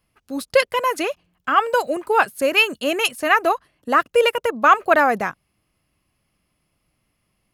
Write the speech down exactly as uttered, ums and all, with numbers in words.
ᱯᱩᱥᱴᱟᱹᱜ ᱠᱟᱱᱟ ᱡᱮ ᱟᱢ ᱫᱚ ᱩᱱᱠᱩᱣᱟᱜ ᱥᱮᱹᱨᱮᱹᱧ ᱮᱱᱮᱪ ᱥᱮᱸᱲᱟ ᱫᱚ ᱞᱟᱹᱠᱛᱤ ᱞᱮᱠᱟᱛᱮ ᱵᱟᱢ ᱠᱚᱨᱟᱣ ᱮᱫᱟ ᱾